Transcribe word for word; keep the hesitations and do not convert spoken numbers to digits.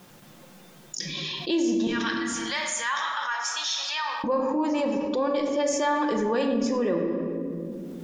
I zgiɣ zzlazeɣ ɣef tikli n wakud ibeṭṭun tasa d wayen turew.